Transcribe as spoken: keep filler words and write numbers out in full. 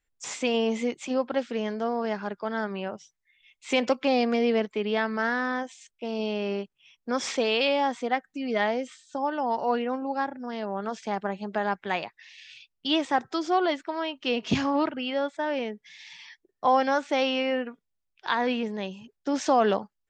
Sí, sí, sigo prefiriendo viajar con amigos. Siento que me divertiría más que, no sé, hacer actividades solo o ir a un lugar nuevo, no sé, por ejemplo, a la playa. Y estar tú solo es como de que, qué aburrido, ¿sabes? O no sé, ir a Disney, tú solo.